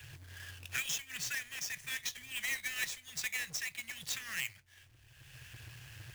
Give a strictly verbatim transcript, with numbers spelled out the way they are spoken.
I also want to say a massive thanks to all of you guys for once again taking your time